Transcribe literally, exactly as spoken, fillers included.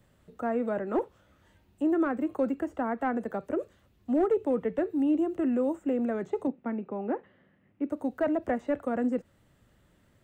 காய் வரணும். இந்த மாதிரி கொதிக்க ஸ்டார்ட் ஆனதுக்கப்புறம் மூடி போட்டுட்டு மீடியம் டு லோ ஃப்ளேமில் வச்சு குக் பண்ணிக்கோங்க. இப்போ குக்கரில் ப்ரெஷர் குறைஞ்சிரு